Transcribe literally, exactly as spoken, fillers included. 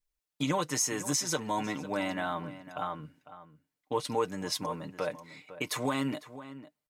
You know what this is? This is a moment when, um, um, well, it's more than this moment, but it's when